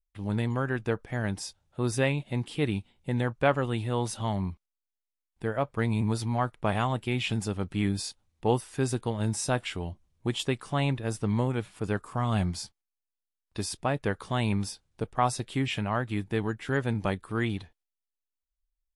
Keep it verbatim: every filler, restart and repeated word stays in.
when they murdered their parents, Jose and Kitty, in their Beverly Hills home. Their upbringing was marked by allegations of abuse, both physical and sexual, which they claimed as the motive for their crimes. Despite their claims, the prosecution argued they were driven by greed.